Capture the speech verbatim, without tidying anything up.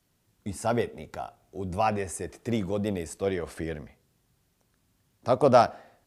i savjetnika u dvadeset tri godine istorije u firmi. Tako da